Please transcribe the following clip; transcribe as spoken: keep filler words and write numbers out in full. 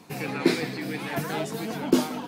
Because I'm with you in that face with you.